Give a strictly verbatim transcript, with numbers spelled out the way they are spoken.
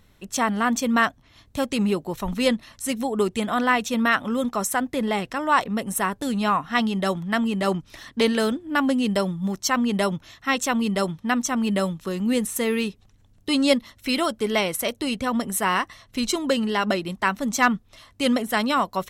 tràn lan trên mạng. Theo tìm hiểu của phóng viên, dịch vụ đổi tiền online trên mạng luôn có sẵn tiền lẻ các loại mệnh giá từ nhỏ hai nghìn đồng, năm nghìn đồng, đến lớn năm mươi nghìn đồng, một trăm nghìn đồng, hai trăm nghìn đồng, năm trăm nghìn đồng với nguyên series. Tuy nhiên, phí đổi tiền lẻ sẽ tùy theo mệnh giá, phí trung bình là bảy đến tám phần trăm. Tiền mệnh giá nhỏ có phí